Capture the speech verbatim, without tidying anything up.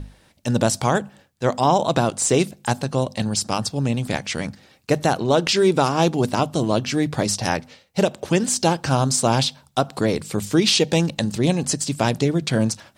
And the best part? They're all about safe, ethical, and responsible manufacturing. Get that luxury vibe without the luxury price tag. Hit up quince.com slash upgrade for free shipping and three sixty-five day returns